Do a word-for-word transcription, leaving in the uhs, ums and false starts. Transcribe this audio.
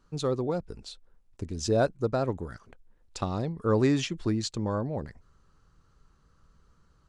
are the weapons, the Gazette the battleground. Time, early as you please tomorrow morning.